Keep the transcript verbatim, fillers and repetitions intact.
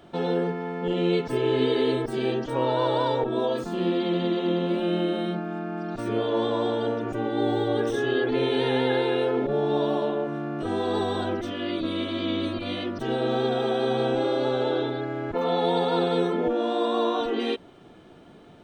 你紧紧常我心，求主使炼我的旨意念真，看我灵